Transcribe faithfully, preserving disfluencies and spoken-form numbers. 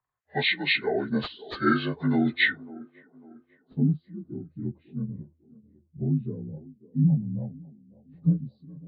星々が織りなす静寂の宇宙。その全てを記録しながら、ボイジャーは今もなお光すら